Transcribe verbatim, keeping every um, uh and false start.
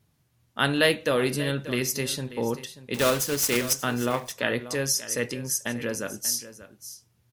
Unlike the original PlayStation port, it also saves unlocked characters, settings, and results.